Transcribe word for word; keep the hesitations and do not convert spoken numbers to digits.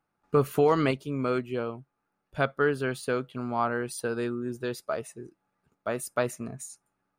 Before making mojo, peppers are soaked in water so they lose their spices, spiciness.